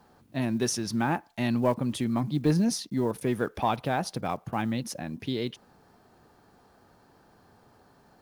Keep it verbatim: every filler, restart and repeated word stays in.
And this is Matt, and welcome to Monkey Business, your favorite podcast about primates and P H.